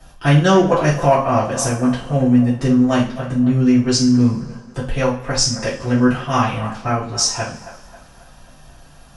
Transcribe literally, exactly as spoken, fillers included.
I know what I thought of as I went home in the dim light of the newly risen moon, the pale crescent that glimmered high in a cloudless heaven.